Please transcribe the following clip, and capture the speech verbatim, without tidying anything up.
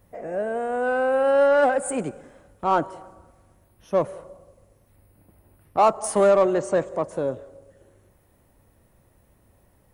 آه سيدي هانت شوف هاد التصويره اللي صيفطت